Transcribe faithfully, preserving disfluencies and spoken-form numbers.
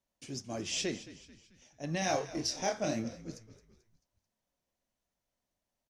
with my sheep. And now it's happening with